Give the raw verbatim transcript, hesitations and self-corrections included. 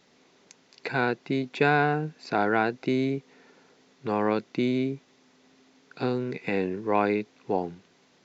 Khatijah Surattee Norothy Ng and Ron Wong